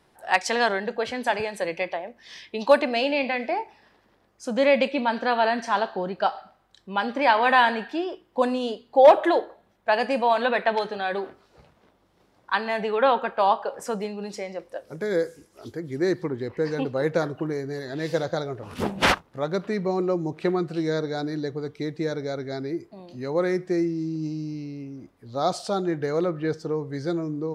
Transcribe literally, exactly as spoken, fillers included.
యాక్చువల్గా రెండు క్వశ్చన్స్ అడిగాను సార్ ఎట్ ఏ టైం. ఇంకోటి మెయిన్ ఏంటంటే సుధీర్ రెడ్డికి మంత్రి అవ్వాలని చాలా కోరిక. మంత్రి అవ్వడానికి కొన్ని కోట్లు ప్రగతి భవన్లో పెట్టబోతున్నాడు అన్నది కూడా ఒక టాక్. సో దీని గురించి ఏం చెప్తారు? అంటే అంటే ఇదే ఇప్పుడు చెప్పేది అంటే బయట అనుకునే అనేక రకాలుగా ఉంటారు. ప్రగతి భవన్లో ముఖ్యమంత్రి గారు కానీ లేకపోతే కేటీఆర్ గారు కానీ ఎవరైతే ఈ రాష్ట్రాన్ని డెవలప్ చేస్తారో, విజన్ ఉందో,